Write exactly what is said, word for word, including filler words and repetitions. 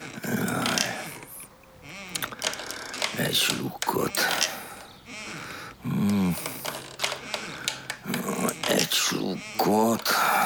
Egy slukkot. Egy slukkot.